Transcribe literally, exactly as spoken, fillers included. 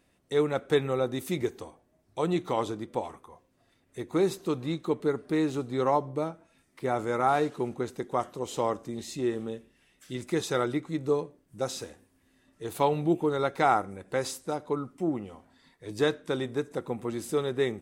è una pennola di fegato, ogni cosa di porco. E questo dico per peso di roba che averai con queste quattro sorti insieme, il che sarà liquido da sé. E fa un buco nella carne, pesta col pugno, e getta lì detta composizione dentro,